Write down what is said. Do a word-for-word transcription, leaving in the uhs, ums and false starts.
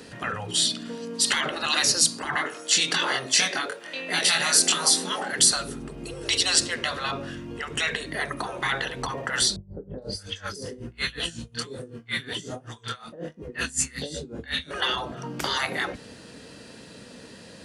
rules. Starting with the licensed product Cheetah and Chetak, H A L has transformed itself to indigenously develop utility and combat helicopters such as A H Dhruv, A H Rudra, L C H, and now I am